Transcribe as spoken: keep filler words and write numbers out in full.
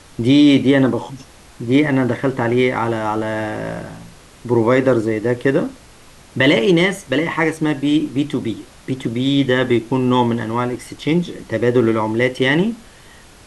دي دي انا بخش، دي انا دخلت عليه على على بروفايدر زي ده كده، بلاقي ناس، بلاقي حاجه اسمها بي بي تو بي. بي تو بي ده بيكون نوع من انواع الاكسشينج، تبادل العملات يعني.